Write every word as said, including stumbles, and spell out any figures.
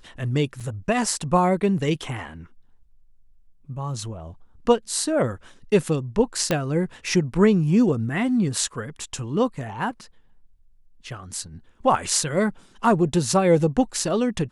and make the best bargain they can. Boswell. But, sir, if a bookseller should bring you a manuscript to look at... Johnson. Why, sir, I would desire the bookseller to